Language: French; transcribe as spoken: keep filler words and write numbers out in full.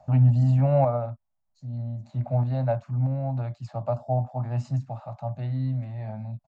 sur une vision euh, qui, qui convienne à tout le monde, qui soit pas trop progressiste pour certains pays, mais euh, non